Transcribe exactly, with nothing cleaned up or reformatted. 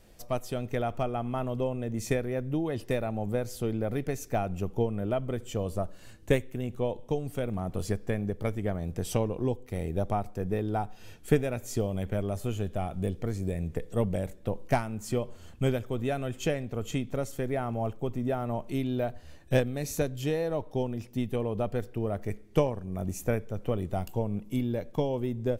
Spazio anche la pallamano donne di Serie A due, il Teramo verso il ripescaggio con la Brecciosa, tecnico confermato, si attende praticamente solo l'ok da parte della federazione per la società del presidente Roberto Canzio. Noi dal quotidiano Il Centro ci trasferiamo al quotidiano Il eh, Messaggero con il titolo d'apertura che torna di stretta attualità con il Covid.